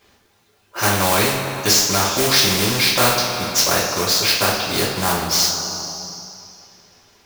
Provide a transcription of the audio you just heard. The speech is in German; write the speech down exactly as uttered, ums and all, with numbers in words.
Hanoi ist nach Ho Chi Minh Stadt die zweitgrößte Stadt Vietnams.